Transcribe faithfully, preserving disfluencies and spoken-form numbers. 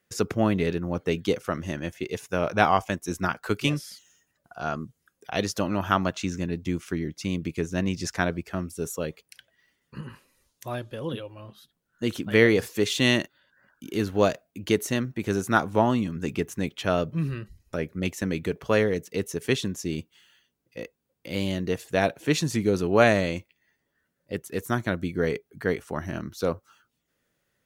disappointed in what they get from him if if the that offense is not cooking. Yes. Um, I just don't know how much he's going to do for your team, because then he just kind of becomes this like liability almost. Like, like very efficient is what gets him, because it's not volume that gets Nick Chubb, mm-hmm. like makes him a good player. It's it's efficiency, and if that efficiency goes away, it's it's not going to be great great for him. So